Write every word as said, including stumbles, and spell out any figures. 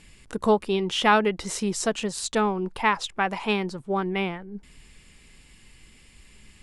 The Colchians shouted to see such a stone cast by the hands of one man.